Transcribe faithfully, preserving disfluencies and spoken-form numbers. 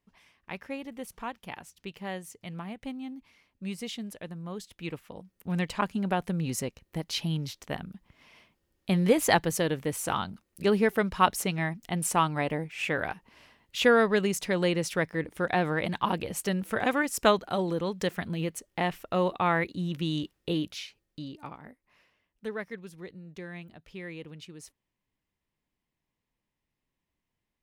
I created this podcast because, in my opinion, musicians are the most beautiful when they're talking about the music that changed them. In this episode of This Song, you'll hear from pop singer and songwriter Shura. Shura released her latest record, Forever, in August, and Forever is spelled a little differently. It's F O R E V H E R. The record was written during a period when she was